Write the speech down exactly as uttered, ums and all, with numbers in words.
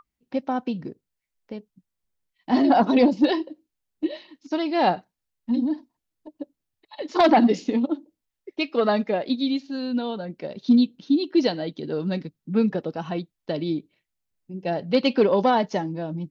ペッパーピッグ。ペあわかりますそれが、そうなんですよ。結構なんか、イギリスのなんか皮肉、皮肉じゃないけど、なんか文化とか入ったり、なんか出てくるおばあちゃんがめっ